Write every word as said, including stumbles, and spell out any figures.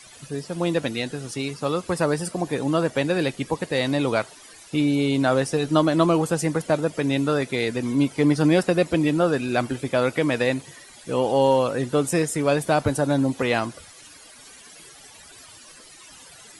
Se dicen muy independientes así, solo pues a veces como que uno depende del equipo que te dé en el lugar. Y a veces no me, no me gusta siempre estar dependiendo de que de mi, que mi sonido esté dependiendo del amplificador que me den. O, o entonces igual estaba pensando en un preamp.